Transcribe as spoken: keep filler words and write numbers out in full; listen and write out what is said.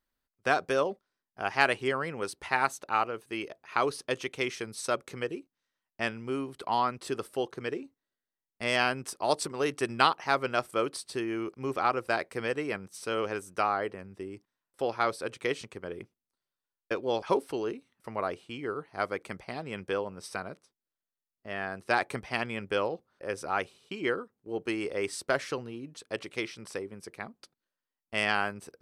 That bill uh, had a hearing, was passed out of the House Education Subcommittee and moved on to the full committee, and ultimately did not have enough votes to move out of that committee, and so has died in the full House Education Committee. It will hopefully, from what I hear, have a companion bill in the Senate, and that companion bill, as I hear, will be a special needs education savings account. And